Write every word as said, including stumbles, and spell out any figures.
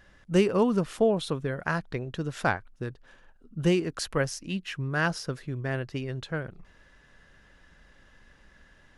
They owe the force of their acting to the fact that they express each mass of humanity in turn.